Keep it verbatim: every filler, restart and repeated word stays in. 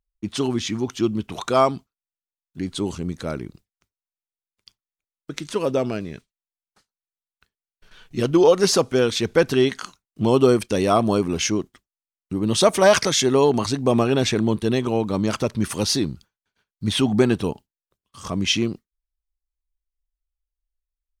ייצור ושיווק ציוד מתוחכם לייצור כימיקלים. בקיצור, אדם מעניין. ידעו עוד לספר שפטריק מאוד אוהב את הים, אוהב לשוט, ובנוסף ליחטה שלו, הוא מחזיק במרינה של מונטנגרו גם יחטת מפרסים, מסוג בנטו, חמישים